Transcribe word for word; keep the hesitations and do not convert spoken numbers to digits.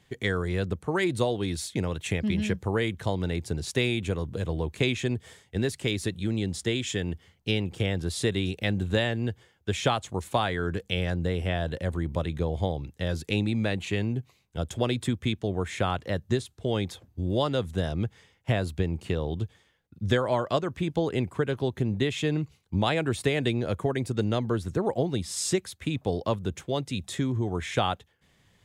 area. The parade's always, you know, the championship mm-hmm. parade culminates in a stage at a, at a location, in this case at Union Station in Kansas City, and then the shots were fired and they had everybody go home. As Amy mentioned, uh, twenty-two people were shot. At this point, one of them has been killed. There are other people in critical condition. My understanding, according to the numbers, that there were only six people of the twenty-two who were shot